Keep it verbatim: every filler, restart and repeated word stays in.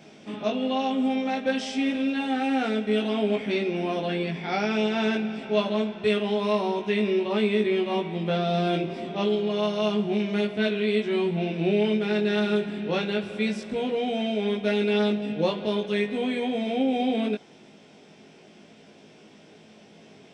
اللهم بشرنا بروح وريحان ورب راض غير غضبان. اللهم فرج همومنا ونفس كروبنا وقض ديوننا.